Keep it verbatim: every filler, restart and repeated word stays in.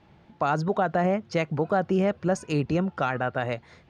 Passbook आता है, cheque book आती है, प्लस एटीएम कार्ड आता है।